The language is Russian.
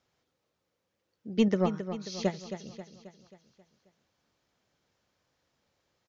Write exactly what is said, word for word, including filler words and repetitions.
Би два. Счастье.